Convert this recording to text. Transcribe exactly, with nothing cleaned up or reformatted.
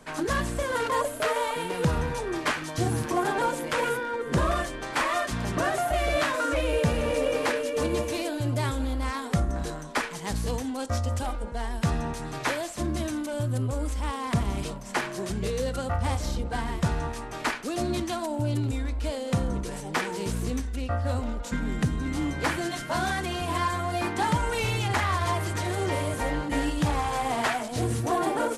I'm not feeling the same. Just one of those things. Lord, have mercy on me. When you're feeling down and out, I have so much to talk about. Just remember the Most High will never pass you by. When you know in miracles, they simply come true. Isn't it funny how we don't realize the truth is in the eye? Just one of those